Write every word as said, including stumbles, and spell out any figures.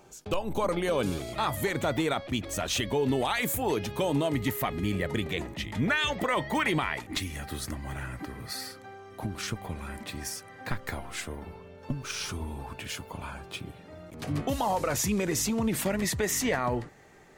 Don Corleone, a verdadeira pizza chegou no iFood com o nome de Família Briguente. Não procure mais! Dia dos Namorados, com chocolates Cacau Show. Um show de chocolate. Uma obra assim merecia um uniforme especial.